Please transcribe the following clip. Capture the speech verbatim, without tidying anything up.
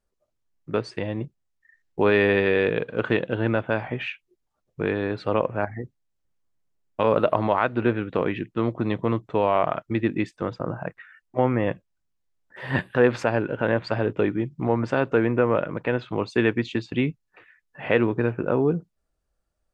بس يعني، وغنى فاحش، وثراء فاحش. اه لا، هم عدوا الليفل بتوع ايجيبت، ممكن يكونوا بتوع ميدل ايست مثلا ولا حاجه. المهم يعني، خلينا في ساحل خلينا في ساحل الطيبين. المهم ساحل الطيبين ده م- مكان اسمه مارسيليا بيتش ثري. حلو كده في الاول.